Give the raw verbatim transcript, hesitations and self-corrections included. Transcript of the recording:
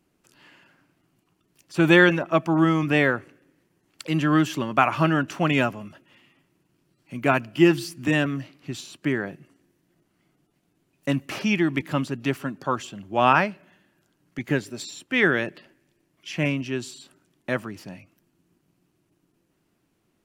So they're in the upper room there in Jerusalem, about one hundred twenty of them. And God gives them His Spirit. And Peter becomes a different person. Why? Because the Spirit changes everything.